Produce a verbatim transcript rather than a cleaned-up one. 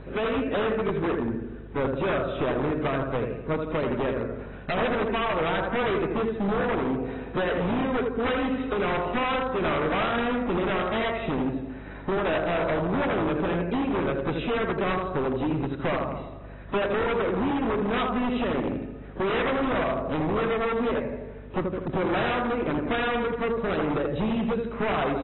Faith, everything is written, the just shall live by faith. Let's pray together. Our Heavenly Father, I pray that this morning that you would place in our hearts, in our lives, and in our actions, Lord, a, a, a willingness and an eagerness to share the gospel of Jesus Christ. That, Lord, that we would not be ashamed, wherever we are and whoever we're with, to, to loudly and proudly proclaim that Jesus Christ